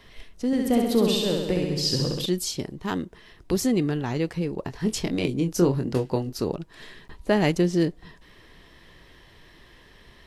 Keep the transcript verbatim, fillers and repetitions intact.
就是在做设备的时候之前，他们不是你们来就可以玩，他前面已经做很多工作了。再来就是